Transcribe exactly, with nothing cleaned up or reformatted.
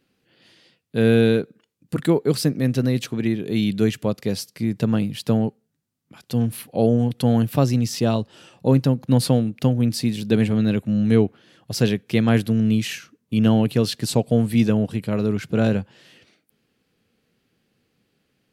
Uh, porque eu, eu recentemente andei a descobrir aí dois podcasts que também estão, estão, ou estão em fase inicial, ou então que não são tão conhecidos da mesma maneira como o meu, ou seja, que é mais de um nicho e não aqueles que só convidam o Ricardo Araújo Pereira